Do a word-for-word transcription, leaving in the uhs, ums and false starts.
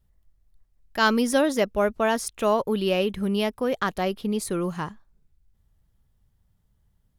কামিজৰ জেপৰ পৰা ষ্ট্ৰ উলিয়াই ধুনীয়াকৈ আটাইখিনি চুৰুহা